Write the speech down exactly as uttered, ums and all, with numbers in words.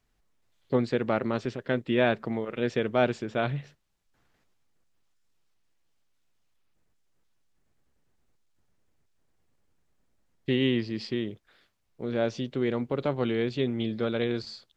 conservar más esa cantidad, como reservarse, ¿sabes? Sí, sí, sí. O sea, si tuviera un portafolio de cien mil dólares